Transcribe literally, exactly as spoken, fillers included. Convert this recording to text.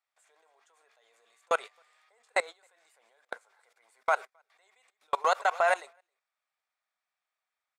de muchos detalles de la historia. Entre ellos el diseño del personaje principal. David logró atrapar al lector